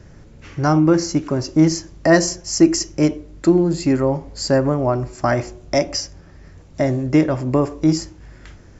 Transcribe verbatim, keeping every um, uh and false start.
Number sequence is S six eight two Zero seven one five X and Date of birth is